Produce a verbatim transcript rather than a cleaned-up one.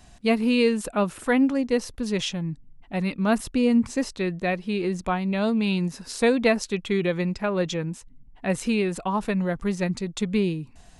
Yet he is of friendly disposition, and it must be insisted that he is by no means so destitute of intelligence as he is often represented to be.